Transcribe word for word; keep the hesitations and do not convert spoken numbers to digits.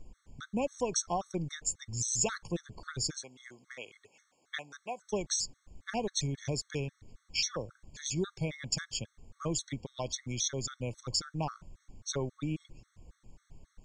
Netflix often gets exactly the criticism you made. And the Netflix attitude has been, sure, because you were paying attention. Most people watching these shows on Netflix are not. So we